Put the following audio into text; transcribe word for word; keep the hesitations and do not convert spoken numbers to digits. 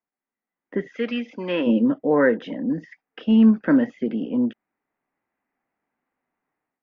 The city's name origins came from a city in